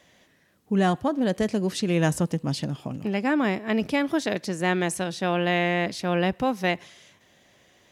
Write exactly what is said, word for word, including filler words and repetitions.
הוא להרפות ולתת לגוף שלי לעשות את מה שנכון לו. לגמרי. אני כן חושבת שזה המסר שעולה, שעולה פה, ו...